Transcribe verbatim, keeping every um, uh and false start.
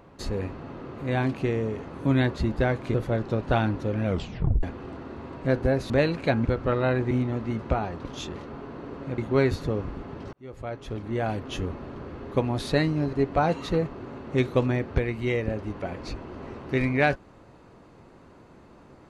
È anche una città che ha offerto tanto nella storia. E adesso Belcam per parlare di vino di pace. E di questo io faccio il viaggio come segno di pace e come preghiera di pace. Vi ringrazio.